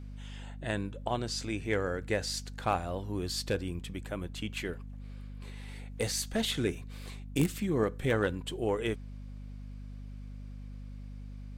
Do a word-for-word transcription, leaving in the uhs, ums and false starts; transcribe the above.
And honestly, here our guest Kyle, who is studying to become a teacher. Especially if you're a parent or if